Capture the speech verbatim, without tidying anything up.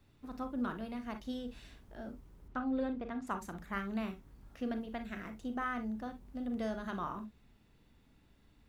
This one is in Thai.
ขอโทษคุณหมอด้วยนะคะที่ต้องเลื่อนไปตั้ง สองสาม ครั้งแน่คือมันมีปัญหาที่บ้านก็เรื่องเดิมๆอะค่ะหมอ